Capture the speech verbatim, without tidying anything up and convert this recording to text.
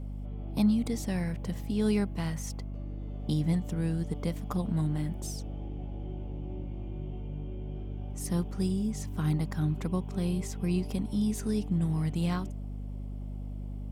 and you deserve to feel your best even through the difficult moments. So please find a comfortable place where you can easily ignore the outside